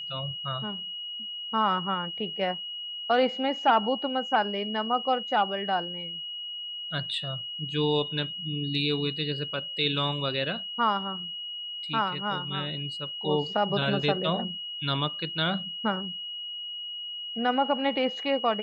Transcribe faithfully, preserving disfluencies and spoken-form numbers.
तो हाँ। हाँ हाँ हाँ ठीक है। और इसमें साबुत मसाले, नमक और चावल डालने हैं। अच्छा, जो अपने लिए हुए थे जैसे पत्ते लौंग वगैरह। हाँ हाँ ठीक हाँ है, तो हाँ हाँ। मैं इन सबको वो साबुत डाल देता मसाले हूँ। डाल। नमक कितना? हाँ, नमक अपने टेस्ट के अकॉर्डिंग।